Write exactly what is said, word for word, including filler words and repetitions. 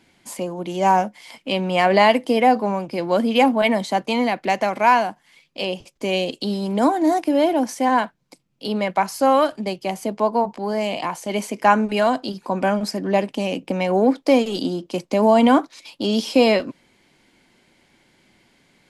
seguridad en mi hablar, que era como que vos dirías, bueno, ya tiene la plata ahorrada. Este, y no, nada que ver, o sea, y me pasó de que hace poco pude hacer ese cambio y comprar un celular que, que me guste y, y que esté bueno, y dije,